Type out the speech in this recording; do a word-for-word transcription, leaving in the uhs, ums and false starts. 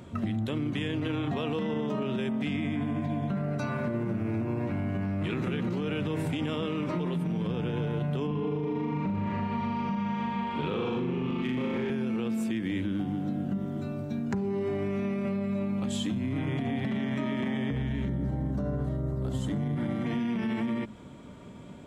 y también el valor de Pi, y el recuerdo final por los muertos de la guerra civil. Así, así.